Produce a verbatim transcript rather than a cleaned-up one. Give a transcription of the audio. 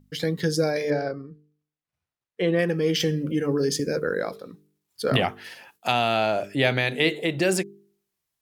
interesting because I, um, in animation, you don't really see that very often. So yeah, uh, yeah, man, it it does